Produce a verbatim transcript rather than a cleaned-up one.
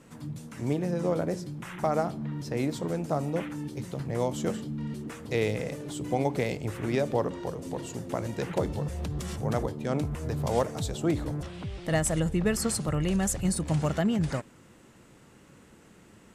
miles de dólares para seguir solventando estos negocios, eh, supongo que influida por, por, por su parentesco y por, por una cuestión de favor hacia su hijo. Tras los diversos problemas en su comportamiento,